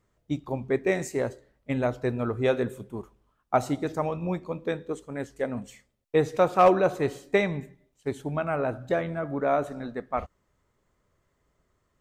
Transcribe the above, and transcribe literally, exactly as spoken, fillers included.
y competencias en las tecnologías del futuro. Así que estamos muy contentos con este anuncio. Estas aulas STEM se suman a las ya inauguradas en el departamento.